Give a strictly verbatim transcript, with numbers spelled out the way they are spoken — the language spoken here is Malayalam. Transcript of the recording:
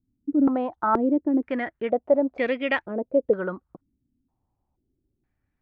പുറമെ ആയിരക്കണക്കിന് ഇടത്തരം ചെറുകിട അണക്കെട്ടുകളും